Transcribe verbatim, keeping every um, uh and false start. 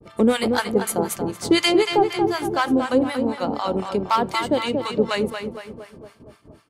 उन्होंने अंतिम सांस ली। श्रीदेवी का अंतिम संस्कार मुंबई में होगा और उनके पार्थिव शरीर को दुबई